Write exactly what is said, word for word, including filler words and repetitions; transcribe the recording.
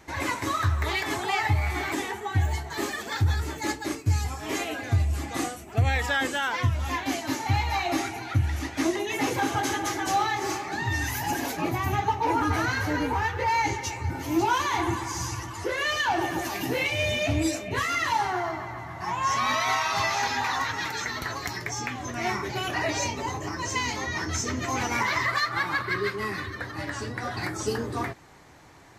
Sabay, isa, isa. Humingi na isang pagkakataon. Kailangan makuha ang one hundred. One, two, three, go! Tag-cinco na lang. Tag-cinco, tag-cinco.